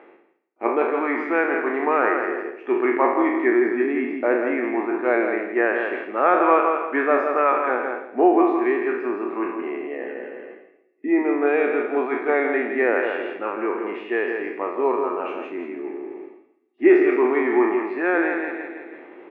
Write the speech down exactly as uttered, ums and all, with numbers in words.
Однако вы и сами понимаете, что при попытке разделить один музыкальный ящик на два без остатка могут встретиться затруднения. Именно этот музыкальный ящик навлек несчастье и позор на нашу семью. Если бы мы его не взяли...